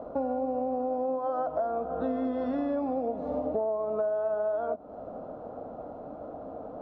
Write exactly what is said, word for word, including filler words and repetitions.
وأقيموا